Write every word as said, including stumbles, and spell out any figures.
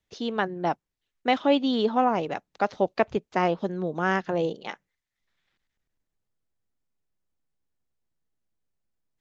ที่มันแบบไม่ค่อยดีเท่าไหร่แบบกระทบกับจิตใจคนหมู่มากอะไรอย่างเงี้ย